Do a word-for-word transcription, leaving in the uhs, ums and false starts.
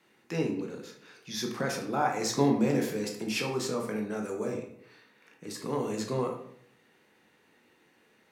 thing with us. You suppress a lot, it's going to manifest and show itself in another way. It's going, it's going.